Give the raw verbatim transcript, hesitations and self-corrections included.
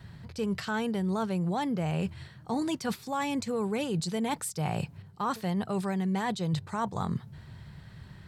acting kind and loving one day, only to fly into a rage the next day, often over an imagined problem.